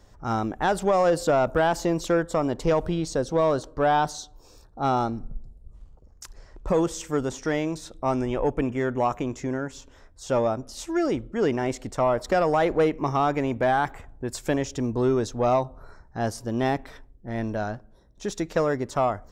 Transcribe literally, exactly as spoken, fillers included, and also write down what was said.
um, as well as uh, brass inserts on the tailpiece, as well as brass um, posts for the strings on the open geared locking tuners. So uh, it's a really, really nice guitar. It's got a lightweight mahogany back that's finished in blue as well as the neck, and uh, just a killer guitar.